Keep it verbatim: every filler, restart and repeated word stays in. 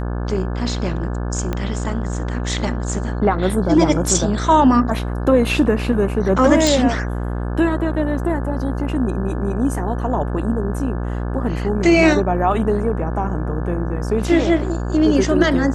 对，它是两个行，它是三个字的，不是两个字的。两个字的，那个秦昊吗？对，是的，是的，是的。我的天哪！对啊，对啊，对对对啊，对啊，就就是你你你你想到他老婆伊能静不很出名吗？对吧？然后伊能静又比较大很多，对对对，所以就是因为你说漫长。